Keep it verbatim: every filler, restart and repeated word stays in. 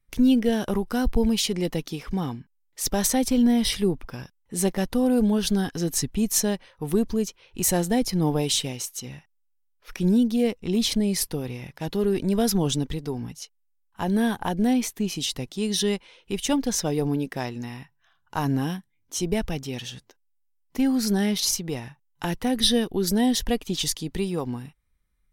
Книга «Рука помощи для таких мам». Спасательная шлюпка, за которую можно зацепиться, выплыть и создать новое счастье. В книге личная история, которую невозможно придумать. Она одна из тысяч таких же и в чем-то своем уникальная. Она тебя поддержит. Ты узнаешь себя, а также узнаешь практические приемы.